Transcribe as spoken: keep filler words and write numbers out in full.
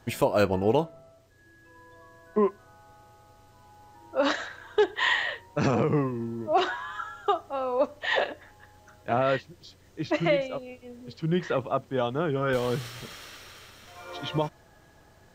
Mich veralbern, oder? Uh. oh. oh. Ja, ich, ich, ich tu nichts auf, ich tu nichts auf Abwehr, ne? Ja, ja. Ich, ich mach